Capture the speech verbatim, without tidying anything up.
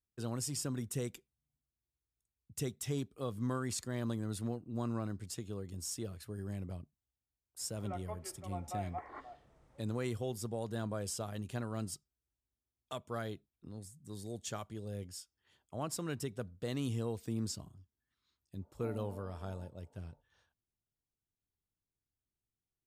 Because I want to see somebody take take tape of Murray scrambling. There was one, one run in particular against Seahawks where he ran about seventy yards to gain ten. And the way he holds the ball down by his side and he kind of runs upright, and those, those little choppy legs. I want someone to take the Benny Hill theme song and put it over a highlight like that.